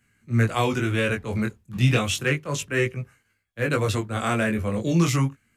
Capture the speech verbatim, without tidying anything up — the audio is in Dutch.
met ouderen werkt of met die dan streektaal spreken. He, dat was ook naar aanleiding van een onderzoek.